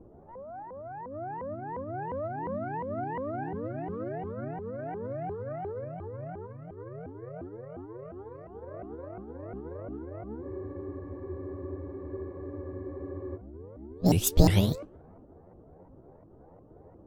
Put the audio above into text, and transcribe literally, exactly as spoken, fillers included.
Expirez.